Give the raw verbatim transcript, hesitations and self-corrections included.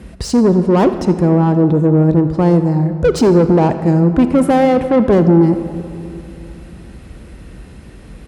She would have liked to go out into the road and play there, but she would not go because I had forbidden it.